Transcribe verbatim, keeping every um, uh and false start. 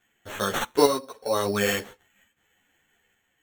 first book or with